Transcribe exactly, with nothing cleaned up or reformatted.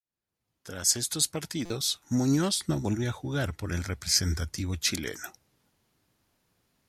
Tras estos partidos, Muñoz no volvió a jugar por el representativo chileno.